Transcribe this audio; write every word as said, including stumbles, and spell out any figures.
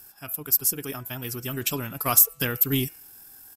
have focused specifically on families with younger children across their three